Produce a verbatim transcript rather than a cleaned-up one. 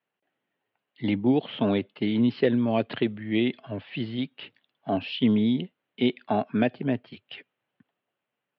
Les bourses ont été initialement attribuées en physique, en chimie et en mathématiques.